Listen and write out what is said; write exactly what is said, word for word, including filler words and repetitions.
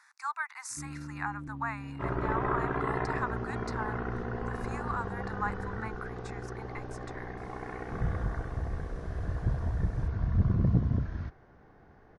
Gilbert is safely out of the way, and now I am going to have a good time with a few other delightful men creatures in Exeter.